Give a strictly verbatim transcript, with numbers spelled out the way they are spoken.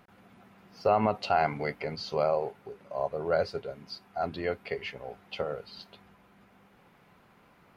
Summertime weekends swell with other residents and the occasional tourist.